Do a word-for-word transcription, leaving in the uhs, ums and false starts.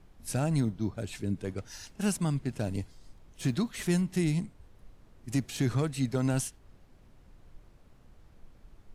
obiecaniu Ducha Świętego. Teraz mam pytanie, czy Duch Święty, gdy przychodzi do nas,